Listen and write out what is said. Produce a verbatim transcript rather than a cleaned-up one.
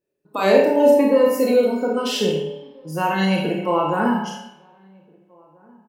Поэтому избегают серьезных отношений, заранее предполагая,